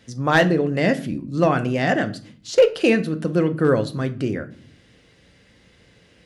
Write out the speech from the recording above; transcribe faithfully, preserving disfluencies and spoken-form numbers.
My little nephew, Lonnie Adams. Shake hands with the little girls, my dear.